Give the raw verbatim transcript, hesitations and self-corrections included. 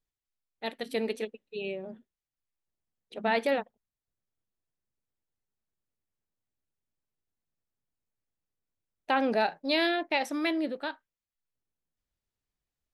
Air terjun kecil-kecil. Coba aja lah. Tangganya kayak semen gitu, Kak.